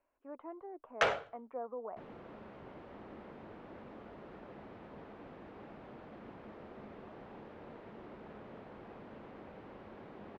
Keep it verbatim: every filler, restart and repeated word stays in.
He returned to the carriage and drove away.